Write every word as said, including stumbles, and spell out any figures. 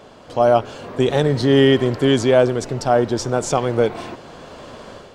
Player, the energy, the enthusiasm is contagious, and that's something that